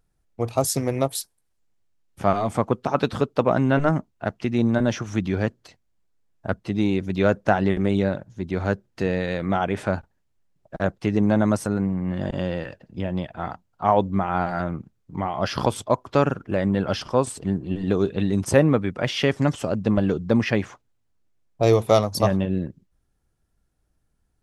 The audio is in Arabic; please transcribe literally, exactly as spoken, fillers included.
وتحسن من نفسك. ف... فكنت حاطط خطة بقى ان انا ابتدي ان انا اشوف فيديوهات، ابتدي فيديوهات تعليمية، فيديوهات آه، معرفة. ابتدي ان انا مثلا آه، يعني أ- اقعد مع مع اشخاص اكتر، لان الاشخاص ال... ال... الانسان ما بيبقاش شايف نفسه قد ما اللي قدامه شايفه. ايوه فعلا صح. يعني